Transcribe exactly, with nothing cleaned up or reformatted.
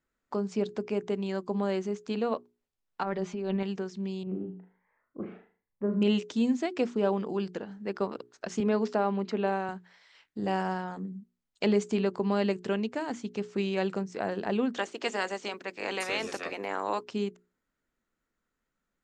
concierto que he tenido como de ese estilo habrá sido en el dos mil, uf, dos mil quince, que fui a un ultra. De, co- así me gustaba mucho la, la, el estilo como de electrónica, así que fui al, conci- al, al ultra, así que se hace siempre que el Sí, sí, evento, sí. que viene a Okid.